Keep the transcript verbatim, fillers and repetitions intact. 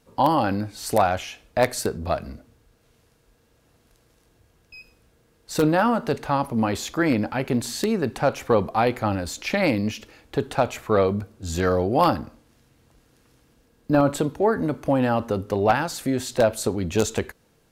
on slash exit button. So now at the top of my screen, I can see the touch probe icon has changed to touch probe zero one. Now it's important to point out that the last few steps that we just